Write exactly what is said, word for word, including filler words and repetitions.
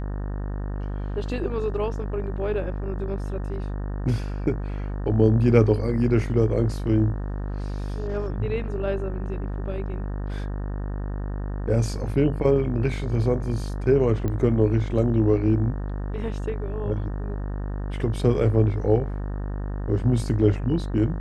Der steht immer so draußen vor dem Gebäude, einfach nur demonstrativ. Oh Mann, jeder hat auch, Ang- jeder Schüler hat Angst vor ihm. Ja, aber die reden so leiser, wenn sie an ihm vorbeigehen. Ja, es ist auf jeden Fall ein richtig interessantes Thema. Ich glaube, wir können noch richtig lange drüber reden. Ja, ich denke auch. Ich glaube, es hört einfach nicht auf. Aber ich müsste gleich losgehen.